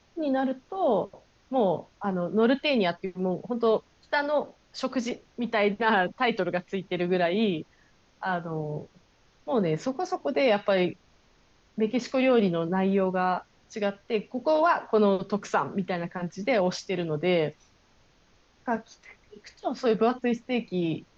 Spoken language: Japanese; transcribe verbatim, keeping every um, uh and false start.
になると、もう、あの、ノルテーニアっていう、もう、本当北の食事みたいなタイトルがついてるぐらい、あの、もうね、そこそこで、やっぱり、メキシコ料理の内容が違って、ここはこの特産みたいな感じで推してるので、が北に行くとそういう分厚いステーキ